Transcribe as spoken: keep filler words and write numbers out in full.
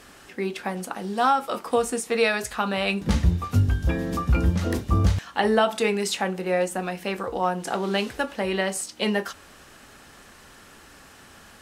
Three trends I love. Of course this video is coming. I love doing these trend videos, they're my favourite ones. I will link the playlist in the